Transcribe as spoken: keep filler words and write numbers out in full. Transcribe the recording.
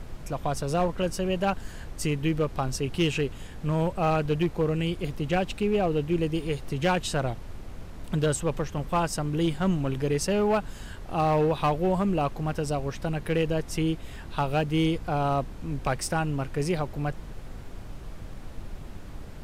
لخوا سزا ورکړل شوې ده چې دوی به پانسۍ کېږي. نو د دوی کورنۍ احتجاج کوي او د دوی له دې احتجاج سره د صوبه پښتونخوا اسمبلی هم ملګرې شوې وه او هغو هم له حکومته زه غوښتنه کړې ده چې هغه د پاکستان مرکزي حکومت